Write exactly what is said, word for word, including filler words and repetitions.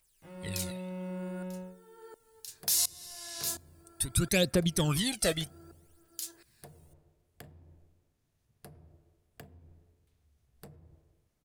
Et... Toi, t'habites en ville, t'habites...